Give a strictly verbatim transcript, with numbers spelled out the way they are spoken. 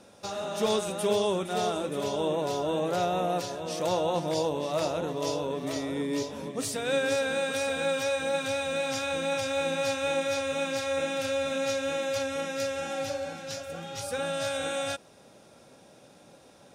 جز تو ندارم شاه و اربابی. حسین